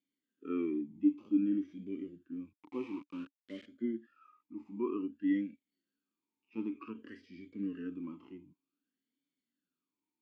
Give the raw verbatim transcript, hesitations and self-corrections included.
euh, détrôner le football européen. Pourquoi je le pense? Parce que le football européen, soit des clubs prestigieux comme le Real de Madrid,